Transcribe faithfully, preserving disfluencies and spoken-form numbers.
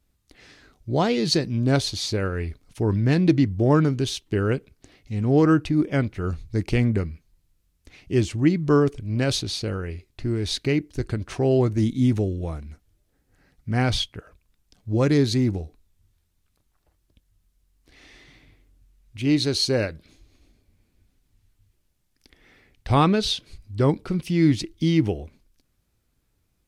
Why is it necessary for men to be born of the Spirit in order to enter the kingdom? Is rebirth necessary to escape the control of the evil one? Master, what is evil? Jesus said, Thomas, don't confuse evil